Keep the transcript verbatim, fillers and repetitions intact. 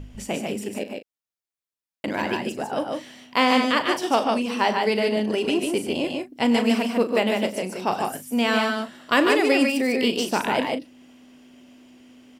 the same piece of paper and writing as well. And at the top, we had written leaving Sydney, and then we had put benefits and costs. Now, I'm going to read through each side.